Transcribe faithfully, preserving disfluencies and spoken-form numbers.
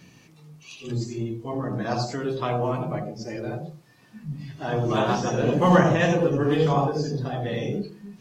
who's the former ambassador to Taiwan, if I can say that. I was uh, the former head of the British office in Taipei.